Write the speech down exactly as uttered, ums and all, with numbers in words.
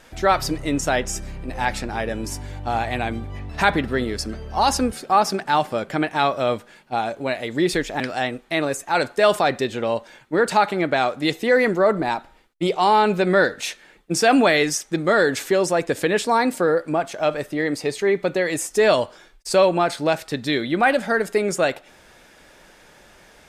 Drop some insights and action items, uh, and I'm happy to bring you some awesome, awesome alpha coming out of uh, a research analyst out of Delphi Digital. We're talking about the Ethereum roadmap beyond the merge. In some ways, the merge feels like the finish line for much of Ethereum's history, but there is still so much left to do. You might have heard of things like